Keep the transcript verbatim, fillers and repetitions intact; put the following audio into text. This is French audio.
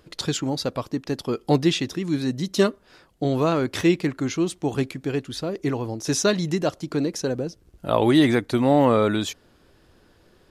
Très souvent, ça partait peut-être en déchetterie. Vous vous êtes dit, tiens, on va créer quelque chose pour récupérer tout ça et le revendre. C'est ça l'idée d'Articonnex à la base ? Alors oui, exactement. Euh, le